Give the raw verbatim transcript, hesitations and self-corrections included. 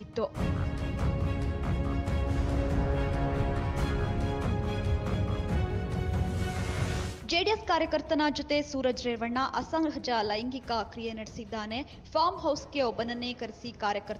Ito. JDS ಕಾರ್ಯಕರ್ತನ ಜೊತೆ ಸೂರಜ್ ರೇವಣ್ಣ ಅಸಹಜ ಲೈಂಗಿಕ ಕ್ರಿಯೆ ನಡೆಸಿದ್ದಾನೆ. ಫಾರ್ಮ್ ಹೌಸ್ಗೆ ಒಬ್ಬನನ್ನೇ ಕರೆಸಿ ಕಾರ್ಯಕರ್ತ